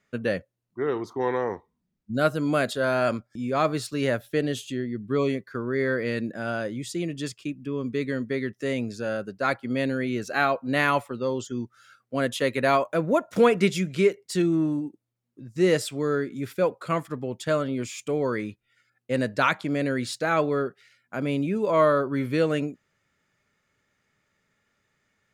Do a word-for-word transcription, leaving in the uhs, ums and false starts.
today? Good. What's going on? Nothing much. Um, you obviously have finished your, your brilliant career, and uh, you seem to just keep doing bigger and bigger things. Uh, the documentary is out now for those who want to check it out. At what point did you get to this where you felt comfortable telling your story in a documentary style where, I mean, you are revealing